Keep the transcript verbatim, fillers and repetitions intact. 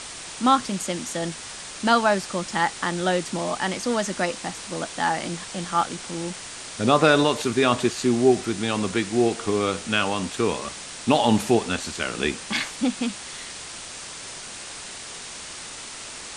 Martin Simpson, Melrose Quartet and loads more, and it's always a great festival up there in, in Hartlepool. And are there lots of the artists who walked with me on the big walk who are now on tour? Not on foot necessarily.